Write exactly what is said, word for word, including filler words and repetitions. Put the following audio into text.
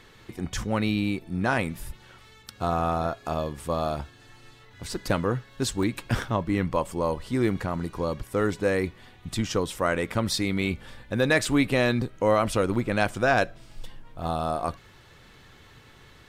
and twenty-ninth uh, of uh, of September. This week, I'll be in Buffalo, Helium Comedy Club, Thursday, and two shows Friday. Come see me. And the next weekend, or I'm sorry, the weekend after that, uh,